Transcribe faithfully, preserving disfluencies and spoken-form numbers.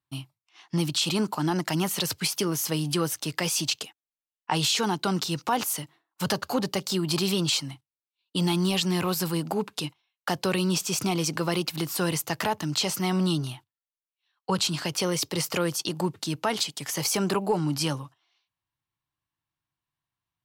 На вечеринку она, наконец, распустила свои идиотские косички. А еще на тонкие пальцы, вот откуда такие у деревенщины, и на нежные розовые губки, которые не стеснялись говорить в лицо аристократам честное мнение. Очень хотелось пристроить и губки, и пальчики к совсем другому делу.